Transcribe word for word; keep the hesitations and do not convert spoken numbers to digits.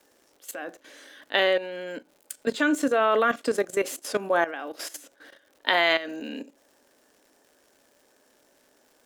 said, um, the chances are life does exist somewhere else. Um,